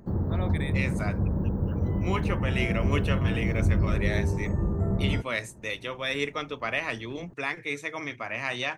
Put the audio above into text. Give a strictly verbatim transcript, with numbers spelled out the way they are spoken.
¿No lo crees? Exacto. Mucho peligro, mucho peligro se podría decir. Y pues, de hecho, puedes ir con tu pareja. Yo hubo un plan que hice con mi pareja allá